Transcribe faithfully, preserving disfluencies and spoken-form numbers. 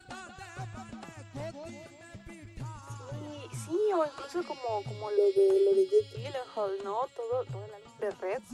Sí, o incluso como, como lo de lo de Jake Gyllenhaal, ¿no? Todo, toda la de Red.